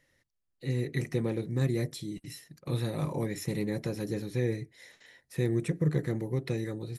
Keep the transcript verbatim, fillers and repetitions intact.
Eh, el tema de los mariachis, o sea, o de serenatas, allá eso se ve, se ve mucho porque acá en Bogotá, digamos,